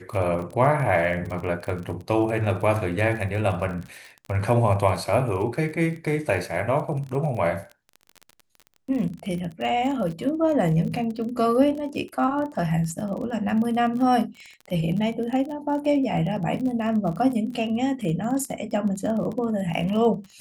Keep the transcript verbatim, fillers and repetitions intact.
ờ, quá hạn hoặc là cần trùng tu, hay là qua thời gian hình như là mình mình không hoàn toàn sở hữu cái cái cái tài sản đó, không đúng không bạn? Ừ, thì thật ra á, hồi trước á, là những căn chung cư ấy, nó chỉ có thời hạn sở hữu là năm mươi năm thôi. Thì hiện nay tôi thấy nó có kéo dài ra bảy mươi năm, và có những căn á, thì nó sẽ cho mình sở hữu vô thời hạn luôn.